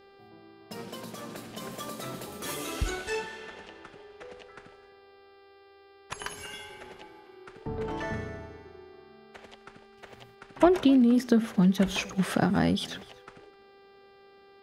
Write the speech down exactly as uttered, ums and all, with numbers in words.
Und die nächste Freundschaftsstufe erreicht.